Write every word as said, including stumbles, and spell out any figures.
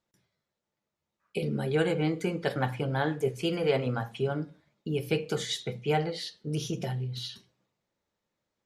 El mayor evento internacional de cine de animación y efectos especiales digitales.